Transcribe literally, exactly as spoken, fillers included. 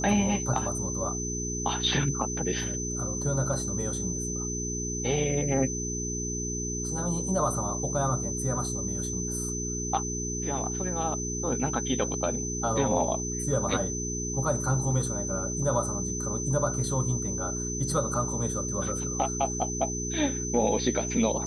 あの、えー、滝松本は。あ、知らなかったです。あの、豊中市の名誉市民です、今。えー、ちなみに稲葉さんは岡山県津山市の名誉市民です。あ、津山、それは、なんか聞いたことあります。あの、津山は。津山、はい。他に観光名所ないから、稲葉さんの実家の稲葉化粧品店が一番の観光名所だって噂ですけど。もう推し活の